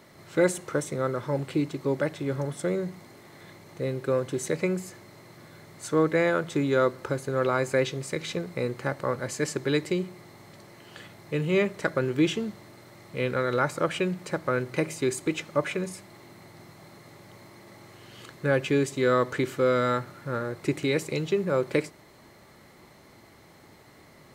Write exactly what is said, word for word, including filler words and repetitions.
First, pressing on the home key to go back to your home screen. Then go into settings. Scroll down to your personalization section and tap on accessibility. In here, tap on vision, and on the last option, tap on text to speech options. Now choose your preferred uh, T T S engine or text